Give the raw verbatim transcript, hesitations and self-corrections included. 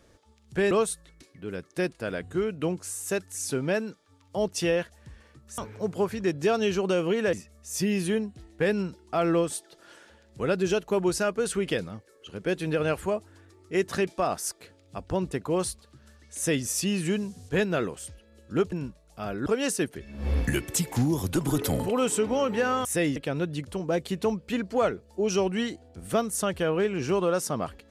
Lost de la tête à la queue, donc cette semaine entière. On profite des derniers jours d'avril. Season Pen à Lost. Voilà déjà de quoi bosser un peu ce week-end. Hein. Je répète une dernière fois. Et très Pâques à Pentecost, c'est Season Pen à Lost. Le pen à le premier c'est fait. Le petit cours de breton. Pour le second, eh bien, c'est avec un autre dicton bah, qui tombe pile poil. Aujourd'hui, vingt-cinq avril, jour de la Saint-Marc.